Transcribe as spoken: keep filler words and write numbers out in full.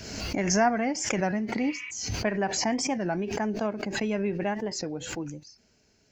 Els arbres quedaren trists per l'absència de l'amic cantor que feia vibrar les seues fulles.